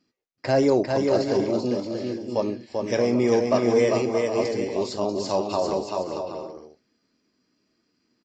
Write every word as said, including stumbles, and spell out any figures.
Caio kommt aus der Jugend von, von Grêmio Barueri aus dem Großraum São Paulo.